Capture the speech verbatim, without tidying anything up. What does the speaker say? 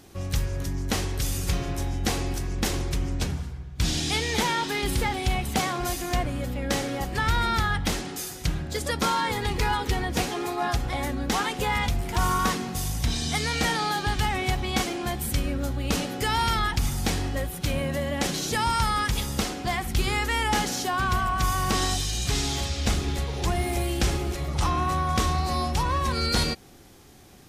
Inhale, breathe steady, exhale, look ready if you're ready or not. Just a boy and a girl gonna take on the world, and we wanna get caught in the middle of a very happy ending. Let's see what we've got. Let's give it a shot. Let's give it a shot. We all wanna.